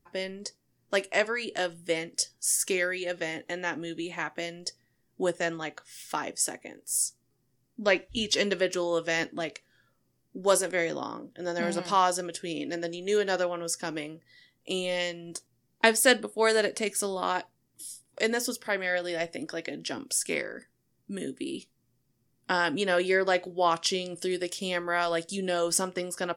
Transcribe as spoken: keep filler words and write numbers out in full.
happened, like every event, scary event in that movie happened within like five seconds. Like each individual event, like, wasn't very long. And then there was mm-hmm. a pause in between. And then you knew another one was coming. And I've said before that it takes a lot. And this was primarily, I think, like a jump scare movie. Um, you know, you're like watching through the camera, like, you know, something's going to